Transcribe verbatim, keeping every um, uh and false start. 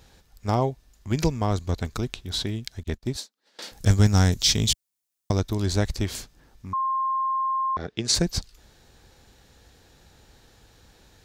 Now, middle mouse button click, you see, I get this. And when I change color tool is active, uh, inset,